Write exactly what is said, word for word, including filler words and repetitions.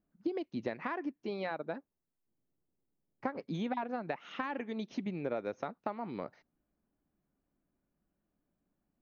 Yemek yiyeceksin. Her gittiğin yerde. Kanka iyi versen de her gün iki bin lira desen, tamam mı?